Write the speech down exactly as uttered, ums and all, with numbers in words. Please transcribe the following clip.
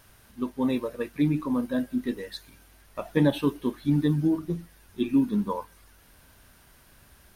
lo poneva tra i primi comandanti tedeschi, appena sotto Hindenburg e Ludendorff.